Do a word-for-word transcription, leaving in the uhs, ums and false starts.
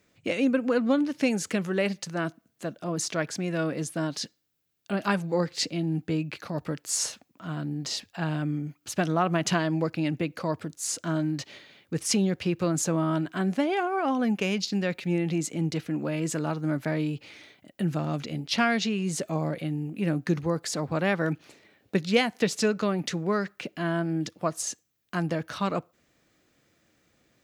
Yeah, but one of the things kind of related to that that always strikes me, though, is that I've worked in big corporates and um, spent a lot of my time working in big corporates and with senior people and so on. And they are all engaged in their communities in different ways. A lot of them are very involved in charities or in, you know, good works or whatever. But yet they're still going to work, and what's and they're caught up